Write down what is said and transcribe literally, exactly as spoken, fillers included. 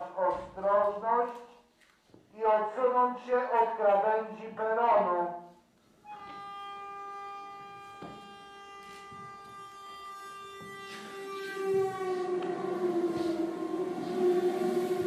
ostrożność i odsunąć się od krawędzi peronu.